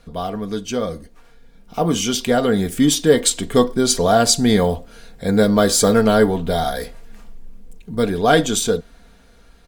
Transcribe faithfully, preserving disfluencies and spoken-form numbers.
the bottom of the jug. I was just gathering a few sticks to cook this last meal, and then my son and I will die. But Elijah said,